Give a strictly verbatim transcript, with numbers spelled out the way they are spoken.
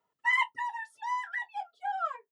five dollar slaw onion jar.